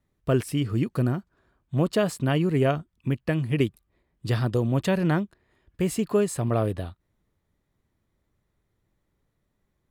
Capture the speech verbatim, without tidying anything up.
Palsy ᱦᱩᱭᱩᱜ ᱠᱟᱱᱟ ᱢᱚᱪᱟ ᱥᱱᱟᱭᱩ ᱨᱮᱭᱟᱜ ᱢᱤᱫᱴᱟᱝ ᱦᱤᱬᱤᱡ ᱡᱟᱦᱟᱸ ᱫᱚ ᱢᱚᱪᱟ ᱨᱮᱱᱟᱜ ᱯᱮᱥᱤᱠᱚᱭ ᱥᱟᱢᱵᱲᱟᱣ ᱮᱫᱟ ᱾